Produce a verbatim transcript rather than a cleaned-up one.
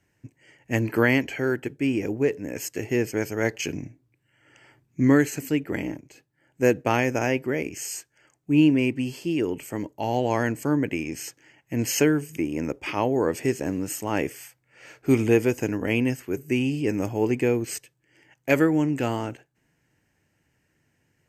and grant her to be a witness to his resurrection. Mercifully grant that by thy grace we may be healed from all our infirmities, and serve thee in the power of his endless life, who liveth and reigneth with thee in the Holy Ghost, ever one God,